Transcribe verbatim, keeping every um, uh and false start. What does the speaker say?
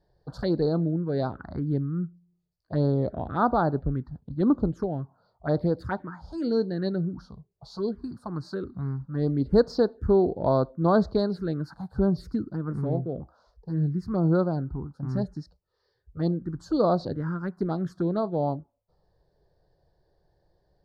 og tre dage om ugen, hvor jeg er hjemme øh, og arbejder på mit hjemmekontor, og jeg kan trække mig helt ned i den anden ende af huset, og sidde helt for mig selv, mm. med mit headset på, og noise cancelling, og så kan jeg køre en skid af, hvad der mm. foregår. Det er ligesom at høre verden på. Fantastisk. Mm. Men det betyder også, at jeg har rigtig mange stunder, hvor